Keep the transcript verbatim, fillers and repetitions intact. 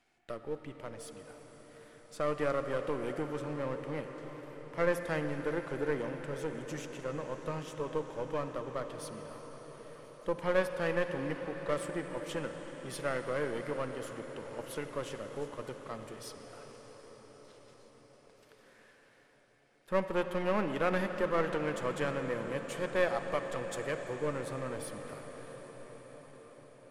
다고 비판했습니다. 사우디아라비아도 외교부 성명을 통해 팔레스타인인들을 그들의 영토에서 이주시키려는 어떠한 시도도 거부한다고 밝혔습니다. 또 팔레스타인의 독립국가 수립 없이는 이스라엘과의 외교관계 수립도 없을 것이라고 거듭 강조했습니다. 트럼프 대통령은 이란의 핵개발 등을 저지하는 내용의 최대 압박 정책에 복원을 선언했습니다.